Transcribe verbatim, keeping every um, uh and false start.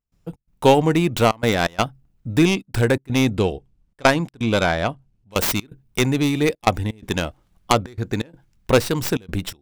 Comedy ഡ്രാമയായ ദിൽ ധഡക്നെ ദോ, crime ത്രില്ലറായ വസീർ എന്നിവയിലെ അഭിനയത്തിന് അദ്ദേഹത്തിന് പ്രശംസ ലഭിച്ചു.